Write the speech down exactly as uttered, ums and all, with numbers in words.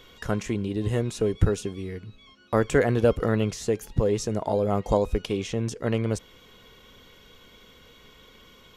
country needed him, so he persevered. Arthur ended up earning sixth place in the all-around qualifications, earning him a